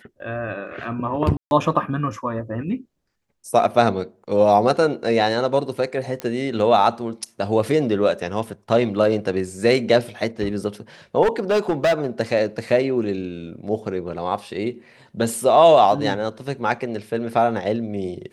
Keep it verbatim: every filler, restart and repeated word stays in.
آه، اما هو الموضوع شطح منه شويه، فاهمني؟ صح، فاهمك. وعامة يعني انا برضو فاكر الحتة دي، اللي هو قعدت قلت ده هو فين دلوقتي؟ يعني هو في التايم لاين، طب ازاي جه في الحتة دي بالظبط؟ فممكن ده يكون بقى من تخ... تخيل المخرج ولا ما اعرفش ايه. بس اه يعني مم. انا اتفق معاك ان الفيلم فعلا علمي